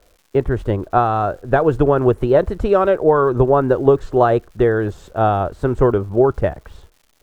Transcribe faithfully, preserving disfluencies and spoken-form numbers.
Interesting. Uh, that was the one with the entity on it, or the one that looks like there's uh, some sort of vortex?